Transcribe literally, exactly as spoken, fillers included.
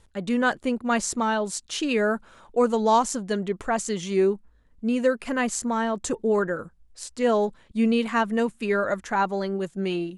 I do not think my smiles cheer, or the loss of them depresses you. Neither can I smile to order. Still, you need have no fear of traveling with me.